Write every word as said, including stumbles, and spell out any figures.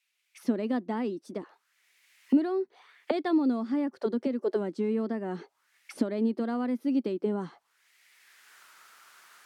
それが第一だ。無論得たものを早く届けることは重要だが、それにとらわれすぎていては